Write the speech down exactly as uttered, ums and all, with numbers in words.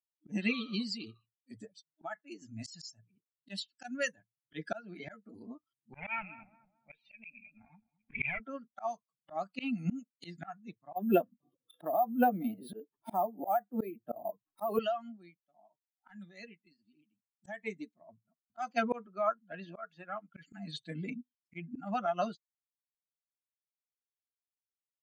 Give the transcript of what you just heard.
Very easy. It is what is necessary. Just convey that. Because we have to go on questioning, you know. We have to talk. Talking is not the problem. Problem is how, what we talk, how long we talk, and where it is leading. That is the problem. Talk about God, that is what Sri Ramakrishna is telling. It never allows